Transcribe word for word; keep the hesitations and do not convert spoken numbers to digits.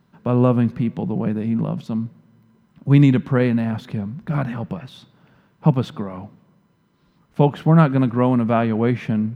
by loving people the way that He loves them. We need to pray and ask Him, God, help us. Help us grow. Folks, we're not going to grow in evaluation